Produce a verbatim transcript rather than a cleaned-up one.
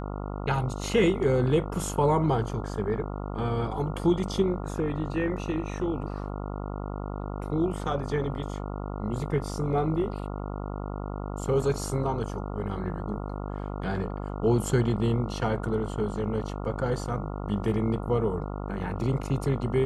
Yani şey, e, Lepus falan ben çok severim. E, ama Tool için söyleyeceğim şey şu olur. Tool sadece hani bir müzik açısından değil, söz açısından da çok önemli bir grup. Yani o söylediğin şarkıların sözlerini açıp bakarsan bir derinlik var orada. Yani Dream Theater gibi